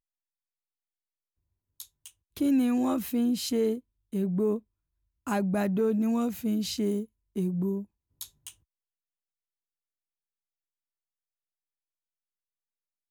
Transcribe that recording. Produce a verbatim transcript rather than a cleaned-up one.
Kí ni wọ́n fi ń ṣe ègbò? Àgbàdo ni wọ́n fi ń ṣe ègbò.